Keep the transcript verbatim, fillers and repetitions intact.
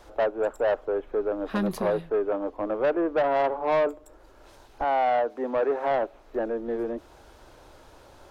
بعضی وقت افزایش پیدا میکنه، کاهش پیدا میکنه، ولی به هر حال بیماری هست. یعنی میبینید